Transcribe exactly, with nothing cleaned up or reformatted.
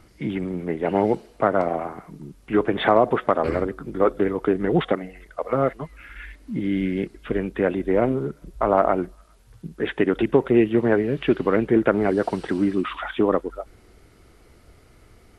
y me llamó para, yo pensaba, pues para hablar de lo, de lo que me gusta a mí hablar, ¿no? Y frente al ideal, a la, al estereotipo que yo me había hecho, y que probablemente él también había contribuido, y sus geógrafos,